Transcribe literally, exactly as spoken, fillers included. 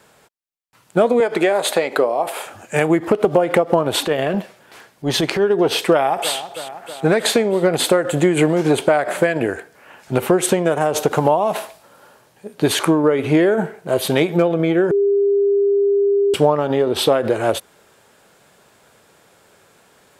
Now that we have the gas tank off and we put the bike up on a stand, we secured it with straps. The next thing we're going to start to do is remove this back fender. And the first thing that has to come off, this screw right here, that's an eight millimeter. There's one on the other side that has